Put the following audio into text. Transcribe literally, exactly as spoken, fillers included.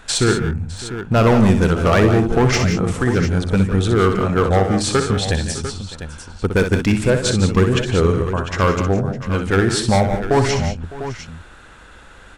certain, not only that a valuable portion of freedom has been preserved under all these circumstances, but that the defects in the British Code are chargeable in a very small proportion